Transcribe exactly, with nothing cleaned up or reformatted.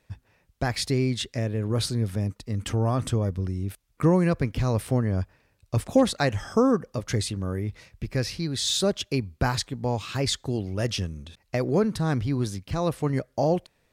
backstage at a wrestling event in Toronto, I believe. Growing up in California, of course, I'd heard of Tracy Murray because he was such a basketball high school legend. At one time, he was the California all